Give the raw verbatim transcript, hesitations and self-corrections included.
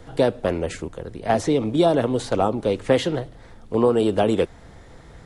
Cap पहनना शुरू कर दी। ऐसे अंबिया अलैहिमुस्सलाम का एक फैशन है, उन्होंने ये दाढ़ी रखी।